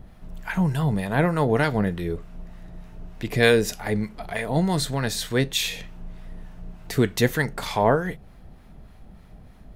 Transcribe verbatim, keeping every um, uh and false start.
I don't know, man. I don't know what I want to do. Because I I almost want to switch to a different car.